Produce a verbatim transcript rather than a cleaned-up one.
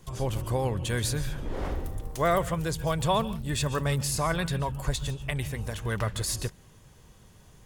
Port of call, Joseph. Well, from this point on, you shall remain silent and not question anything that we're about to stip.